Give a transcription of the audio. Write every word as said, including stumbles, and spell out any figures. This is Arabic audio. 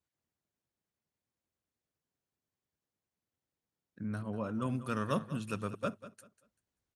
ان هو قال لهم جرارات مش دبابات.